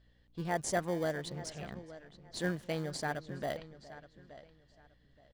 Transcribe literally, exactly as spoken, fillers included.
He had several letters in his hand. Sir Nathaniel sat up in bed.